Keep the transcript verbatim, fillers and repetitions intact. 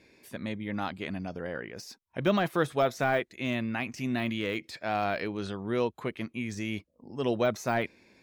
that maybe you're not getting in other areas. I built my first website in nineteen ninety-eight. Uh, it was a real quick and easy little website.